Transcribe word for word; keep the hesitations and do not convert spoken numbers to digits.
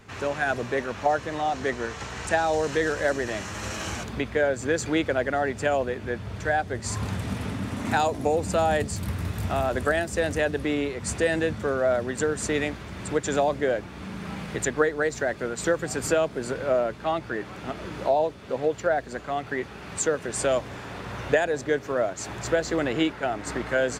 They'll have a bigger parking lot, bigger tower, bigger everything. Because this weekend, I can already tell that the traffic's out both sides. Uh, the grandstands had to be extended for uh, reserve seating, which is all good. It's a great racetrack. The surface itself is uh, concrete. All the whole track is a concrete surface, so that is good for us, especially when the heat comes, because